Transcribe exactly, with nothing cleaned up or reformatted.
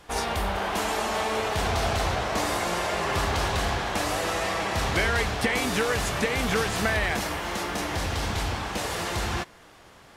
Very dangerous, dangerous man.